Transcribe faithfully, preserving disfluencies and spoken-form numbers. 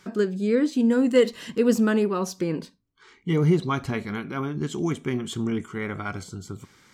couple of years, you know that it was money well spent. Yeah, well, here's my take on it. I mean, there's always been some really creative artists and stuff.